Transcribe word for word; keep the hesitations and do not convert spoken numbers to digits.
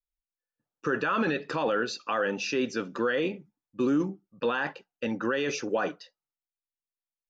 Predominant colors are in shades of gray, blue, black, and grayish white.